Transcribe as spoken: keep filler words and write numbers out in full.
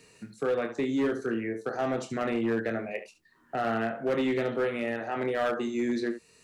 for like the year for you, for how much money you're going to make. Uh, what are you going to bring in? How many R V Us are